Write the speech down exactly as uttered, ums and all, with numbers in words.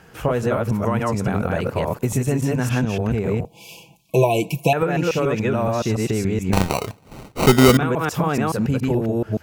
surprised I'm writing about the Bake Off. It's its international appeal. Like, they're only showing it last year's series. But the amount of times that people